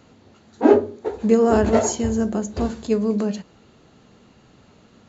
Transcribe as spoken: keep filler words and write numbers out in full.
белоруссия забастовки выборы